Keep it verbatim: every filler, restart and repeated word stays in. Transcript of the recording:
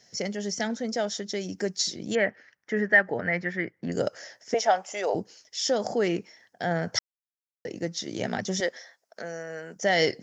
现在就是乡村教师这一个职业，就是在国内就是一个非常具有社会呃的一个职业嘛，就是嗯、呃，在